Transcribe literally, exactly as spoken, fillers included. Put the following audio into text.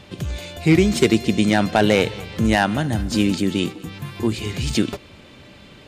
Hiring ceri kibinyam pale nyaman nam jiri juri. Uhir hijui.